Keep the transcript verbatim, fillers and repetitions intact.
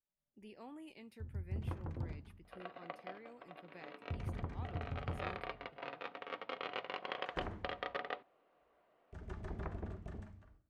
The only interprovincial bridge between Ontario and Quebec east of Ottawa is located here.